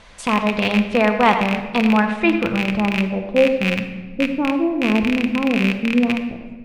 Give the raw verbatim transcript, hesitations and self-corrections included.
Saturday in fair weather, and more frequently during your vacation, is Friday night and the holidays in the office.